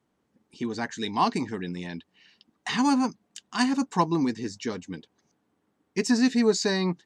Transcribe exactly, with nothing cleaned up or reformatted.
he was actually mocking her in the end. However, I have a problem with his judgment. It's as if he was saying,